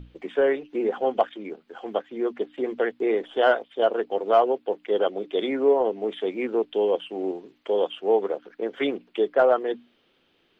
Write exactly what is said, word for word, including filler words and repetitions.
dieciséis, y dejó un vacío, dejó un vacío que siempre eh, se, ha, se ha recordado porque era muy querido, muy seguido toda su, toda su obra. En fin, que cada mes